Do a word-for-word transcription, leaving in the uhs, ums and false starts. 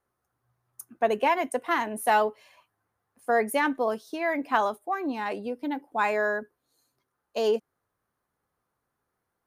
But again, it depends. So for example, here in California, you can acquire a